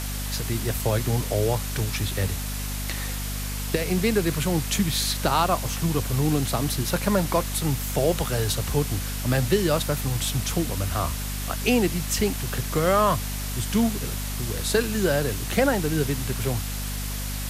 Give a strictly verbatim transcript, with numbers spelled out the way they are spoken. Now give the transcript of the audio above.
så det, jeg får ikke nogen overdosis af det. Da en vinterdepression typisk starter og slutter på nogenlunde samtidig, så kan man godt sådan forberede sig på den, og man ved også, hvad for nogle symptomer man har. Og en af de ting, du kan gøre, hvis du, eller du er selv lider af det, eller du kender en, der lider af vinterdepression,